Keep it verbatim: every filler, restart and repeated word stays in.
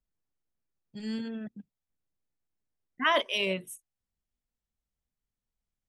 Mm, that is